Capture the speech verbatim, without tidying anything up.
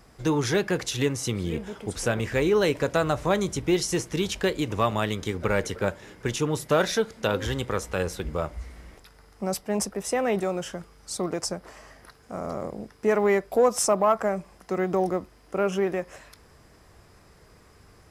Да уже как член семьи. У пса Михаила и кота Нафани теперь сестричка и два маленьких братика. Причем у старших также непростая судьба. У нас, в принципе, все найденыши с улицы. Первые кот, собака, которые долго прожили.